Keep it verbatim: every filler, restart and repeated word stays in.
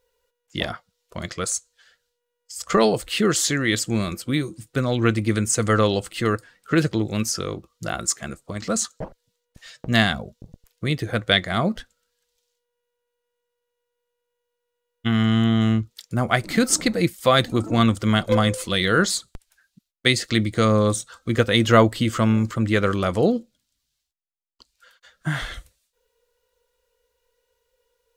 Yeah, pointless. Scroll of Cure Serious Wounds. We've been already given several of Cure Critical Wounds, so that's kind of pointless. Now, we need to head back out. Mm, now, I could skip a fight with one of the Mind Flayers. Basically because we got a draw key from, from the other level.